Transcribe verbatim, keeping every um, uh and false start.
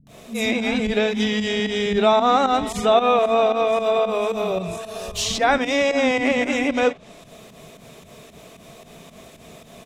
شیر ایران ساز شمیم